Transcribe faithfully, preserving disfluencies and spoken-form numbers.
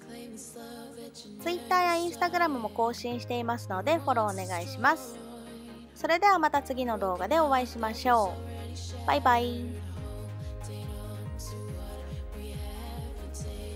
Twitter や Instagram も更新していますのでフォローお願いします。それではまた次の動画でお会いしましょう。バイバイ。